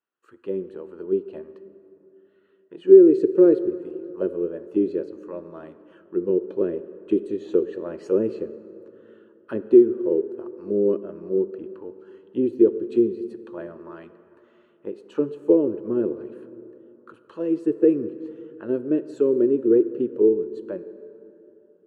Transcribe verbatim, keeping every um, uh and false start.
for games over the weekend. It's really surprised me the level of enthusiasm for online remote play due to social isolation. I do hope that more and more people use the opportunity to play online. It's transformed my life, because play is the thing, and I've met so many great people and spent